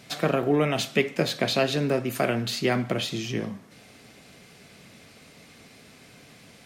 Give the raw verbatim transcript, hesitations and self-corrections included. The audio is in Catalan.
que regulen aspectes que s'hagen de diferenciar amb precisió.